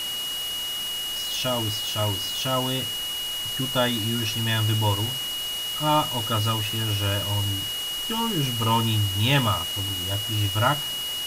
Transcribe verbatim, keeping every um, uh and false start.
Strzały, strzały, strzały. Tutaj już nie miałem wyboru, a okazało się, że on już broni nie ma. To był jakiś wrak.